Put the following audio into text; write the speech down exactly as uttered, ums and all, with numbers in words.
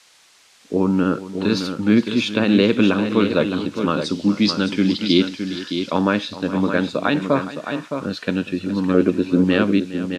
Und, äh, das möglichst dein Leben lang wohl, sage ich jetzt mal, so gut wie es natürlich geht. Auch meistens nicht immer ganz so einfach. Es kann natürlich immer mal wieder ein bisschen mehr wie